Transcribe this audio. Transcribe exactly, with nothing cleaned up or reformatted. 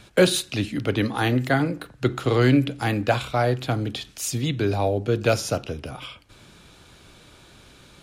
Östlich über dem Eingang bekrönt ein Dachreiter mit Zwiebelhaube das Satteldach.